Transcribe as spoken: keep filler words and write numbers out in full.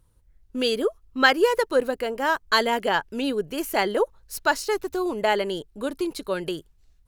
మీరు మర్యాదపూర్వకంగా అలాగ మీ ఉద్దేశాల్లో స్పష్టతతో ఉండాలని గుర్తుంచుకోండి.